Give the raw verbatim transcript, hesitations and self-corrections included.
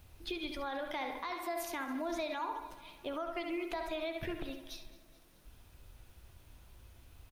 L'étude du droit local alsacien-mosellan est reconnue d'intérêt public.